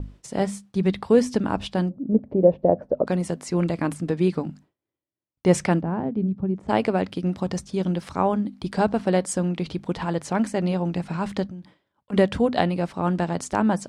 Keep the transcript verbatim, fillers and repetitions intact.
I S S die mit größtem Abstand mitgliederstärkste Organisation der ganzen Bewegung. Der Skandal, den die Polizeigewalt gegen protestierende Frauen, die Körperverletzungen durch die brutale Zwangsernährung der Verhafteten und der Tod einiger Frauen bereits damals